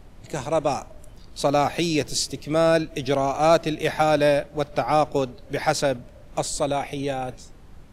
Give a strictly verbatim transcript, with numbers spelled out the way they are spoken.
كهرباء صلاحية استكمال إجراءات الإحالة والتعاقد بحسب الصلاحيات